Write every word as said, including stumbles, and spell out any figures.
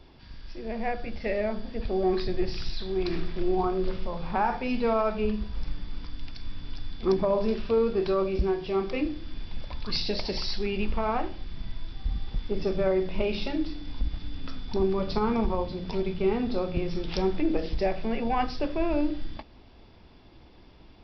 See the happy tail? It belongs to this sweet, wonderful, happy doggy. I'm holding food. The doggy's not jumping. It's just a sweetie pie. It's a very patient. One more time, I'm holding food again. Doggy isn't jumping, but definitely wants the food.